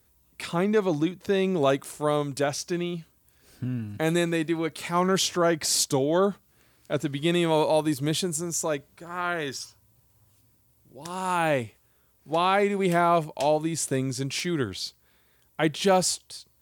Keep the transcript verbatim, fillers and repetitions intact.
kind of a loot thing like from Destiny. Hmm. And then they do a Counter-Strike store at the beginning of all, all these missions. And it's like, guys, why? Why do we have all these things in shooters? I just,